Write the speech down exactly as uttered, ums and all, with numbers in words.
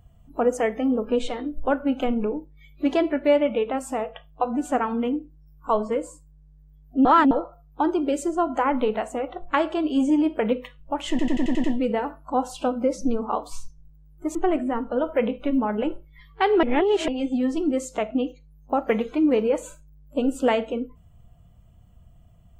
for a certain location, what we can do, we can prepare a data set of the surrounding houses. Now, on the basis of that data set, I can easily predict what should be the cost of this new house. This simple example of predictive modeling, and machine learning is using this technique for predicting various things like in